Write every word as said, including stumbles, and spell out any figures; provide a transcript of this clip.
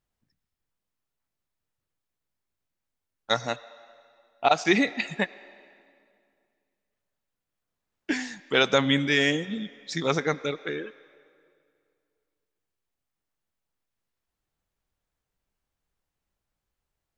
Ajá. ¿Ah, sí? Pero también de él, si vas a cantar de él.